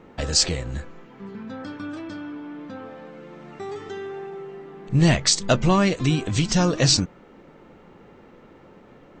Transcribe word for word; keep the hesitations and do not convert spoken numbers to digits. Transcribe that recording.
by the skin. Next, apply the Vital Essence.